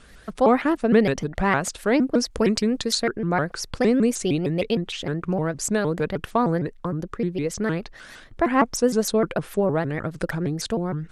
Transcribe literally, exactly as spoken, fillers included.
Before half a minute had passed, Frank was pointing to certain marks plainly seen in the inch and more of snow that had fallen on the previous night, perhaps as a sort of forerunner of the coming storm.